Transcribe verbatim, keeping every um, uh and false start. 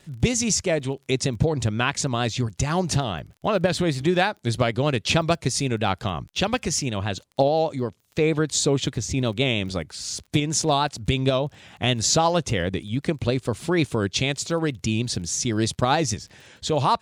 busy schedule, it's important to maximize your downtime. One of the best ways to do that is by going to Chumba Casino dot com. Chumba Casino has all your favorite social casino games like spin slots, bingo, and solitaire that you can play for free for a chance to redeem some serious prizes. So hop